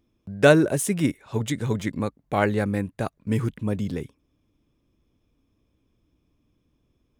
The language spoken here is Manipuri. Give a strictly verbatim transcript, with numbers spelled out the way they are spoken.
ꯗꯜ ꯑꯁꯤꯒꯤ ꯍꯧꯖꯤꯛ ꯍꯧꯖꯤꯛꯃꯛ ꯄꯥꯔꯂꯤꯌꯥꯃꯦꯟꯠꯇ ꯃꯤꯍꯨꯠ ꯃꯔꯤ ꯂꯩ꯫